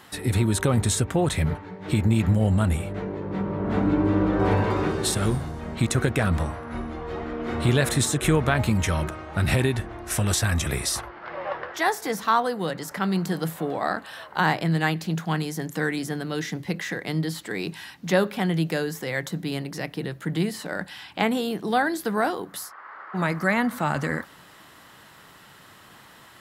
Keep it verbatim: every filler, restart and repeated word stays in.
If he was going to support him, he'd need more money. So, he took a gamble. He left his secure banking job and headed for Los Angeles. Just as Hollywood is coming to the fore uh, in the nineteen twenties and thirties in the motion picture industry, Joe Kennedy goes there to be an executive producer, and he learns the ropes. My grandfather